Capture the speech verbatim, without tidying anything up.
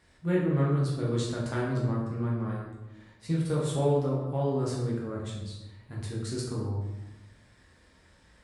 Great remembrance by which that time is marked in my mind seems to have swallowed up all lesser recollections, and to exist alone.